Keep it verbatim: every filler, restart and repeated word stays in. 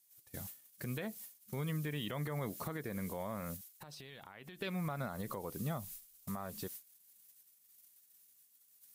같아요. 근데 부모님들이 이런 경우에 욱하게 되는 건 사실 아이들 때문만은 아닐 거거든요. 아마 이제